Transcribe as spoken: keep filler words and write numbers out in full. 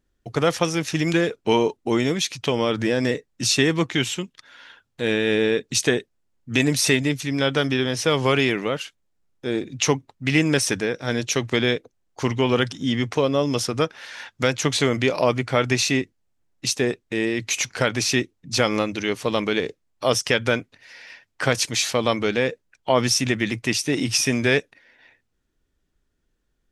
O kadar fazla filmde o oynamış ki Tom Hardy. Yani şeye bakıyorsun. Ee, işte benim sevdiğim filmlerden biri mesela Warrior var. Ee, çok bilinmese de hani çok böyle kurgu olarak iyi bir puan almasa da ben çok seviyorum. Bir abi kardeşi işte e, küçük kardeşi canlandırıyor falan, böyle askerden kaçmış falan, böyle abisiyle birlikte işte ikisinde